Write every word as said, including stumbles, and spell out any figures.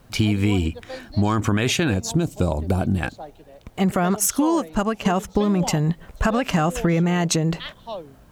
T V. More information at smithville dot net. And from School of Public Health Bloomington, Public Health Reimagined.